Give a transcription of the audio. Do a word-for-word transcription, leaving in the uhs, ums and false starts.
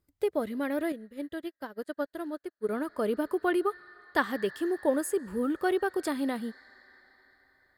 ଏତେ ପରିମାଣର ଇନ୍‌ଭେଣ୍ଟୋରୀ କାଗଜପତ୍ର ମୋତେ ପୂରଣ କରିବାକୁ ପଡ଼ିବ, ତାହା ଦେଖି ମୁଁ କୌଣସି ଭୁଲ୍ କରିବାକୁ ଚାହେଁ ନାହିଁ।